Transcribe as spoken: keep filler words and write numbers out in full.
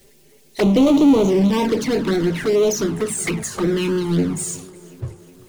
The building was inhabited by the creators of the six Flaminians.